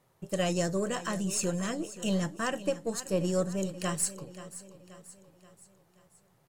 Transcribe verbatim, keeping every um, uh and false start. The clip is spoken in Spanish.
ametralladora adicional en la parte posterior del casco.